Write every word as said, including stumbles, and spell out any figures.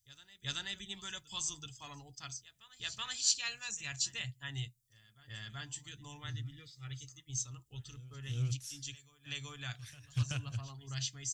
Ya da ne bileyim, ya da ne bileyim böyle puzzle'dır falan o tarz. Ya bana hiç, ya bana hiç gelmez gerçi de. Hani e, ben çünkü normalde biliyorsun hareketli bir insanım. Oturup böyle evet. incik incik Lego'yla puzzle'la falan uğraşmayı